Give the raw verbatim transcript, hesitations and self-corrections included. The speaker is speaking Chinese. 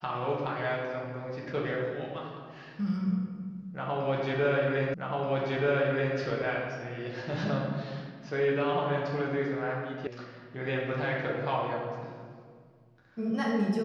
塔罗牌啊这种东西特别火嘛，嗯然后我觉得有点，然后我觉得有点扯淡，所以所以当后面出了这个什么 M B T I，有点不太可靠的样子。嗯，那你就